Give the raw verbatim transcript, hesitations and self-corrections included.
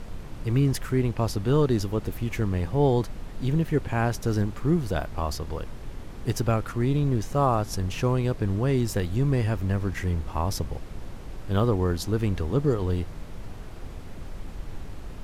It means creating possibilities of what the future may hold, even if your past doesn't prove that possibly. It's about creating new thoughts and showing up in ways that you may have never dreamed possible. In other words, living deliberately